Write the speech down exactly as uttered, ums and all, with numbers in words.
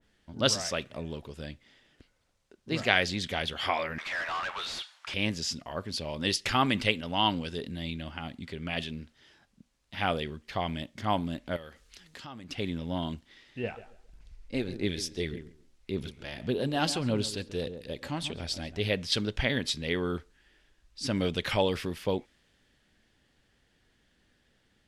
unless right. it's like a local thing. These right. guys, these guys are hollering and carrying on. It was Kansas and Arkansas, and they just commentating along with it, and then, you know how you could imagine how they were comment comment or commentating along. Yeah, it was it was they were it was bad. But and I also noticed that the at concert last night they had some of the parents, and they were some of the colorful folk.